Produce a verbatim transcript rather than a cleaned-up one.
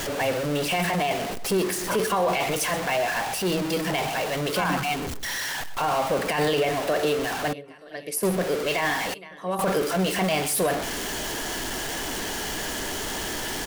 ไปมันมีแค่คะแนนที่ที่เข้าแอดมิชชั่นไปอะค่ะที่ยื่นคะแนนไปมันมีแค่คะแนนผลการเรียนของตัวเองอะมันมันไปสู้คนอื่นไม่ได้เพราะว่าคนอื่นเขามีคะแนนส่วน